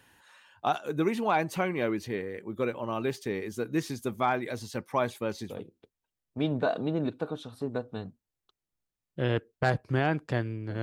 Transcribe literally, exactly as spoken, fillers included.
Uh, the reason why Antonio is here, we've got it on our list here, is that this is the value, as I said, price versus. طيب مين بقى مين اللي ابتكر شخصية باتمان؟ آه، باتمان كان